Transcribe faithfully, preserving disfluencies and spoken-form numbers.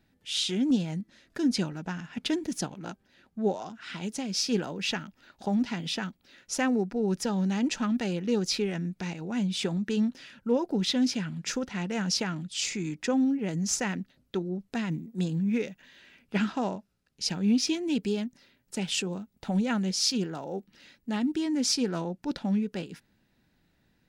十年更久了吧，他真的走了。我还在戏楼上，红毯上，三五步走南闯北，六七人百万雄兵，锣鼓声响，出台亮相，曲终人散，独伴明月。然后小云仙那边再说同样的戏楼，南边的戏楼不同于北